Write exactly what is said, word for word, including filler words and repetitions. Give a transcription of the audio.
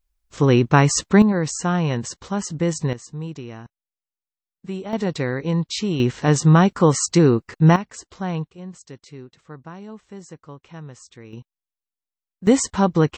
by Springer Science Plus Business Media. The editor-in-chief is Michael Stuck, Max Planck Institute for Biophysical Chemistry. This publication